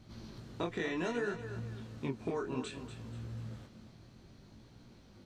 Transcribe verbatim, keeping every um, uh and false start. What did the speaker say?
Okay, another important